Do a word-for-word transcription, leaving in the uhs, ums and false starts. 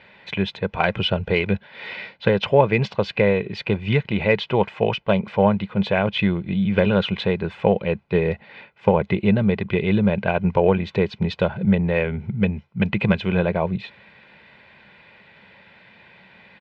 lyst til at pege på Søren Pape. Så jeg tror, at Venstre skal, skal virkelig have et stort forspring foran de konservative i valgresultatet, for at, øh, for at det ender med, at det bliver Ellemann, der er den borgerlige statsminister. Men, øh, men, men det kan man selvfølgelig heller ikke afvise.